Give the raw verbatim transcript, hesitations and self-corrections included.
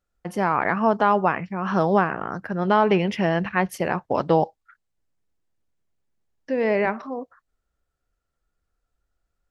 觉，然后到晚上很晚了，可能到凌晨他起来活动。对，然后